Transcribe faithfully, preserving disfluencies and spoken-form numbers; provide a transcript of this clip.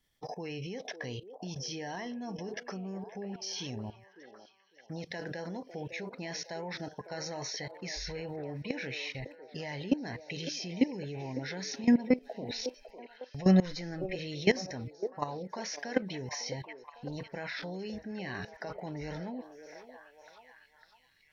сухой веткой идеально вытканную паутину. Не так давно паучок неосторожно показался из своего убежища, и Алина переселила его на жасминовый куст. Вынужденным переездом паук оскорбился. Не прошло и дня, как он вернул